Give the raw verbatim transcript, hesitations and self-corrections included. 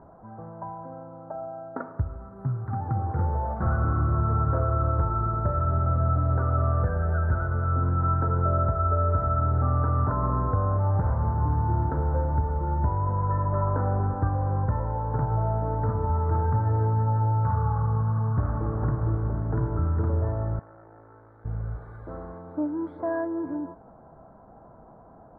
天上人